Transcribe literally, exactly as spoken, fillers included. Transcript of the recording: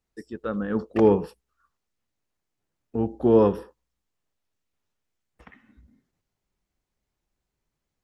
Aqui também, o Corvo. O Corvo.